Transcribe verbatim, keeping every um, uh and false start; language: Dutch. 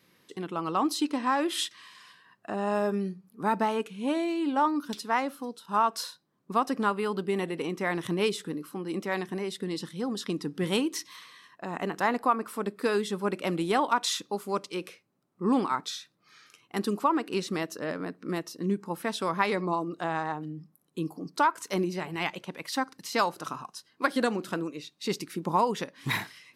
in het Langelandziekenhuis. Um, waarbij ik heel lang getwijfeld had wat ik nou wilde binnen de, de interne geneeskunde. Ik vond de interne geneeskunde in zijn geheel misschien te breed. Uh, en uiteindelijk kwam ik voor de keuze, word ik M D L-arts of word ik longarts? En toen kwam ik eens met, uh, met, met nu professor Heijerman uh, in contact. En die zei, nou ja, ik heb exact hetzelfde gehad. Wat je dan moet gaan doen is cystic fibrose.